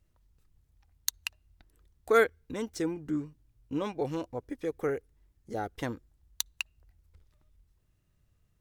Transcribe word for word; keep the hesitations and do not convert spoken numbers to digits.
Kor ne nkyɛmu du no bɔ ho ɔpepa kor yɛ apem.